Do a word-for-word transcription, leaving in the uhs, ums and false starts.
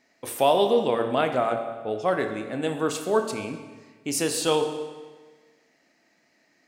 Follow the Lord my God wholeheartedly. And then verse fourteen, he says, so